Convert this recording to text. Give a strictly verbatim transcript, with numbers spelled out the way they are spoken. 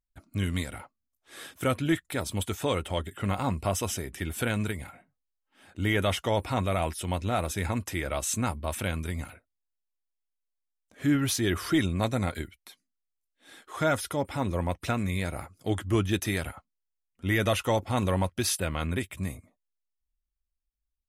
numera. För att lyckas måste företag kunna anpassa sig till förändringar. Ledarskap handlar alltså om att lära sig hantera snabba förändringar. Hur ser skillnaderna ut? Chefskap handlar om att planera och budgetera. Ledarskap handlar om att bestämma en riktning.